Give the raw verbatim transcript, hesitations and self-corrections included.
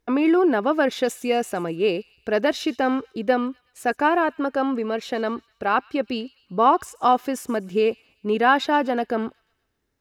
तमिळुनववर्षस्य समये प्रदर्शितम् इदं सकारात्मकं विमर्शनं प्राप्यापि बाक्स् आफिस् मध्ये निराशाजनकम्।